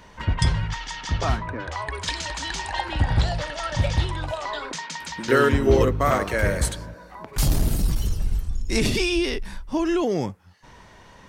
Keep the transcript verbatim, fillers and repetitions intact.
Podcast. Dirty Water Podcast. Hold on.